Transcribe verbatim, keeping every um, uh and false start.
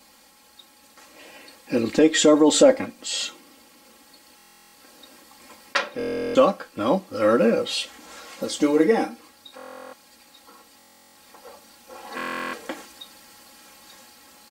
It'll take several seconds. Stuck? No, there it is. Let's do it again.